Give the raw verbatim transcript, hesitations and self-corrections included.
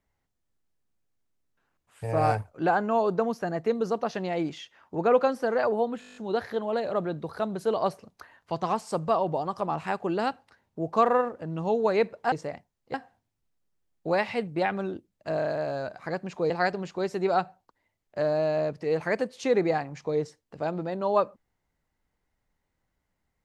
فلانه قدامه سنتين بالظبط عشان يعيش، وجاله كانسر رئه وهو مش مدخن ولا يقرب للدخان بصله اصلا. فتعصب بقى وبقى ناقم على الحياه كلها، وقرر ان هو يبقى يعني واحد بيعمل آه حاجات مش كويسه. الحاجات المش كويسه دي بقى آه الحاجات اللي بتتشرب يعني مش كويسه، انت فاهم، بما ان هو